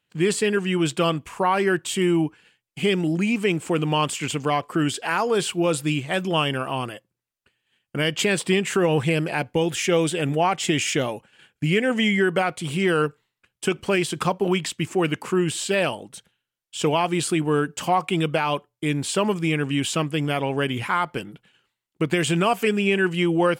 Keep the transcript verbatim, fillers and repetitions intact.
this interview was done prior to him leaving for the Monsters of Rock cruise. Alice was the headliner on it. And I had a chance to intro him at both shows and watch his show. The interview you're about to hear took place a couple weeks before the cruise sailed. So obviously we're talking about, in some of the interviews, something that already happened. But there's enough in the interview worth